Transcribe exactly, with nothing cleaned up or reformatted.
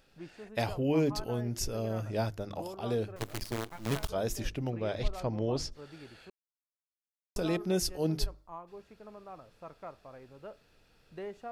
erholt und äh, ja, dann auch alle wirklich so mitreißt. Die Stimmung war ja echt famos. Das Erlebnis und